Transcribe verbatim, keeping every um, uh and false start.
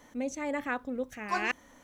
ไม่ใช่นะคะคุณลูกค้า